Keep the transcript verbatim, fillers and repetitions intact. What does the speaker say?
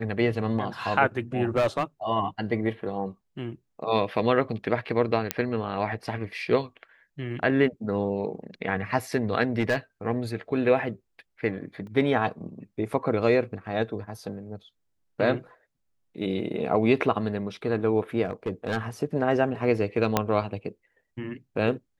أجنبية زمان مع كان أصحابي حد كبير بقى صح؟ اه، حد كبير في العمر. مم. اه، فمرة كنت بحكي برضه عن الفيلم مع واحد صاحبي في الشغل، مم. قال لي انه يعني حس انه اندي ده رمز لكل واحد في ال- في الدنيا، ع- بيفكر يغير من حياته ويحسن من نفسه، فاهم؟ مم. ي- او يطلع من المشكله اللي هو فيها او كده. انا حسيت ان عايز اعمل حاجه زي كده مره واحده كده، مم. فاهم؟